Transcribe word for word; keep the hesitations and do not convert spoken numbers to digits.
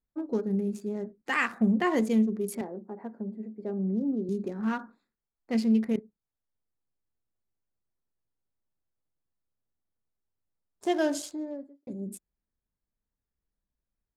中国的那些大宏大的建筑比起来的话，它可能就是比较迷你一点哈。但是你可以这个是就是以